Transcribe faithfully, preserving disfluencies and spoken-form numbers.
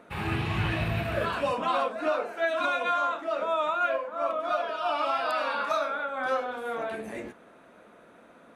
Go, go, go, go, go, go, go, go, go.